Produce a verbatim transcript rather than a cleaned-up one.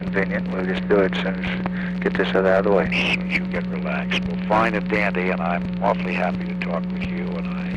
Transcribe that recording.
convenient. We'll just do it as soon as get this other out of the way. As soon as you get relaxed. Well, fine and dandy, and I'm awfully happy to talk with you. And I